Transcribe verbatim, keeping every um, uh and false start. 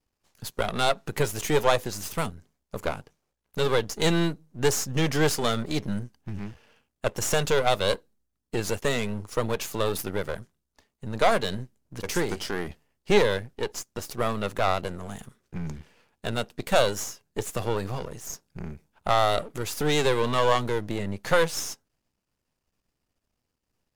sprouting up because the tree of life is the throne of God. In other words, in this New Jerusalem, Eden, mm-hmm. at the center of it is a thing from which flows the river. In the garden, the it's tree. the tree. Here, it's the throne of God and the Lamb. Mm. And that's because it's the Holy of Holies. Mm. Uh, verse three, there will no longer be any curse.